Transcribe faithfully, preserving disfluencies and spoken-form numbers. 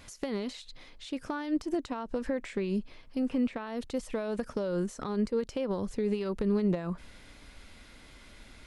Finished, she climbed to the top of her tree and contrived to throw the clothes onto a table through the open window.